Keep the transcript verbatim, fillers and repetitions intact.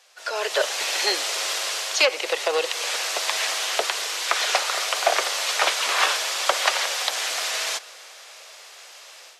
D'accordo. Siediti, per favore.